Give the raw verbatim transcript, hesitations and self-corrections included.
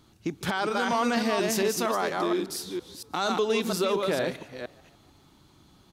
He patted him on the head and said, it's all right, dudes. Unbelief is okay.